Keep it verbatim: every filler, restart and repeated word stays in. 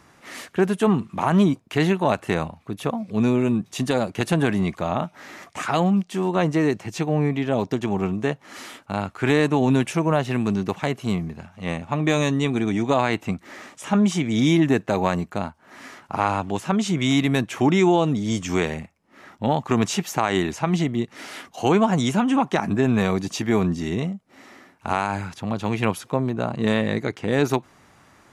그래도 좀 많이 계실 것 같아요. 그렇죠? 오늘은 진짜 개천절이니까 다음 주가 이제 대체 공휴일이라 어떨지 모르는데 아 그래도 오늘 출근하시는 분들도 화이팅입니다. 예, 황병현님 그리고 육아 화이팅. 삼십이 일 됐다고 하니까 아 뭐 삼십이 일이면 조리원 이 주에 어 그러면 십사 일, 삼십이 거의 뭐 한 이, 삼 주밖에 안 됐네요. 이제 집에 온 지. 아 정말 정신없을 겁니다. 예, 그러니까 계속